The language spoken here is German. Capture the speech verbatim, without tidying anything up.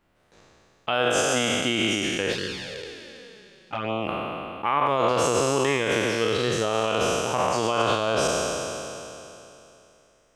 als die G-Flächen. Ähm, aber das ist so negativ, würde ich nicht sagen, weil das hat, soweit ich weiß,